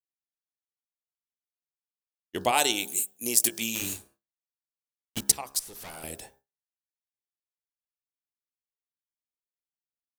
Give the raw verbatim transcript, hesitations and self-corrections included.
Your body needs to be detoxified.